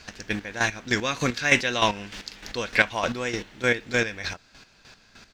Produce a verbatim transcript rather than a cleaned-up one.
อาจจะเป็นไปได้ครับหรือว่าคนไข้จะลองตรวจกระเพาะด้วยด้วยด้วยเลยไหมครับ